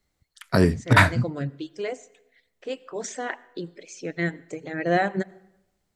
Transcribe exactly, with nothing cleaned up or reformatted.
Ahí. Se vende como en picles. Qué cosa impresionante, la verdad. No.